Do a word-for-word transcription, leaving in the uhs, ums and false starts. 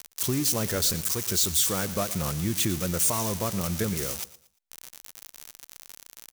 Please like us and click the subscribe button on YouTube and the follow button on Vimeo.